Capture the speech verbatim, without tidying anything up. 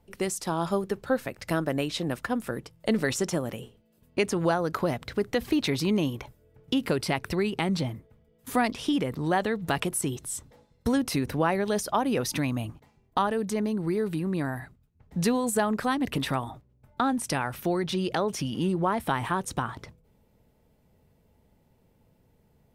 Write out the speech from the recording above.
Make this Tahoe the perfect combination of comfort and versatility. It's well equipped with the features you need. Ecotec three engine, front heated leather bucket seats, Bluetooth wireless audio streaming, auto dimming rear view mirror, dual zone climate control, OnStar four G L T E Wi-Fi hotspot,